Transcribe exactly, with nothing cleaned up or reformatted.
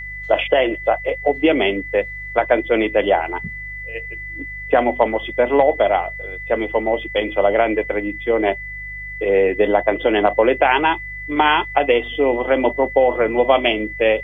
la scienza e ovviamente la canzone italiana. Eh, siamo famosi per l'opera, eh, siamo famosi penso alla grande tradizione eh, della canzone napoletana, ma adesso vorremmo proporre nuovamente